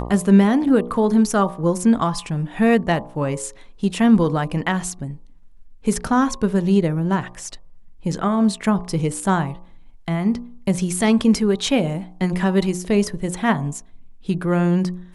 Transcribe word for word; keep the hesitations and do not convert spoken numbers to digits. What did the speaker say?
As the man who had called himself Wilson Ostrom heard that voice, he trembled like an aspen. His clasp of Alida relaxed. His arms dropped to his side, and, as he sank into a chair and covered his face with his hands, he groaned,